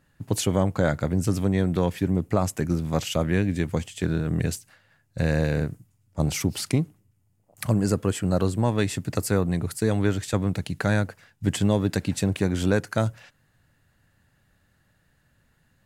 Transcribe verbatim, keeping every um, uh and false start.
Potrzebowałem kajaka, więc zadzwoniłem do firmy Plastyk w Warszawie, gdzie właścicielem jest e, pan Szubski. On mnie zaprosił na rozmowę i się pyta, co ja od niego chcę. Ja mówię, że chciałbym taki kajak wyczynowy, taki cienki jak żyletka.